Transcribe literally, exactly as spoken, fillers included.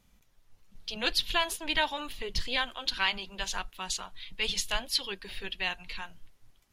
Die Nutzpflanzen wiederum filtrieren und reinigen das Abwasser, welches dann zurückgeführt werden kann.